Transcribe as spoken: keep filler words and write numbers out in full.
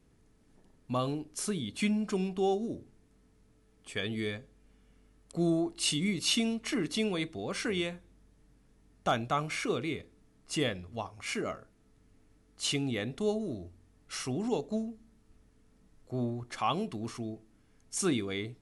蒙赐以军中多物。权曰：孤岂欲卿至今为博士耶？但当涉猎，见往事耳。卿言多物，孰若孤？孤常读书，自以为